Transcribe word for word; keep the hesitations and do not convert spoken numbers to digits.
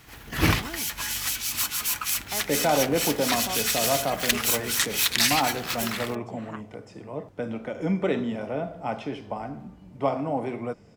pe care le putem accesa dacă avem proiecte, mai ales la nivelul comunităților, pentru că în premieră acești bani, doar nouă virgulă